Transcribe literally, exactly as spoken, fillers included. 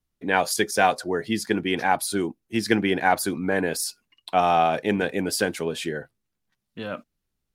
now sticks out to where he's going to be an absolute he's going to be an absolute menace uh, in the in the Central this year. Yeah.